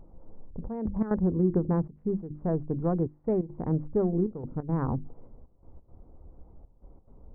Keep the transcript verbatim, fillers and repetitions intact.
The Planned Parenthood League of Massachusetts says the drug is safe and still legal for now.